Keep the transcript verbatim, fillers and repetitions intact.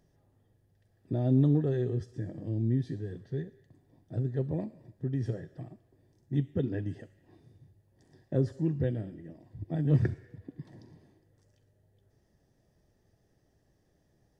நான் இன்னும் கூட யோசித்தேன், மியூசிக் டைரக்டரு, அதுக்கப்புறம் ப்ரொடியூசர் ஆகிட்டான், இப்போ நடிகர். அது ஸ்கூல் பையனாக நடிக்கணும். நான்